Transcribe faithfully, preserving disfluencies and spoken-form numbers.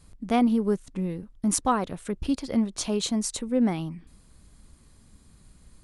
Then he withdrew, in spite of repeated invitations to remain.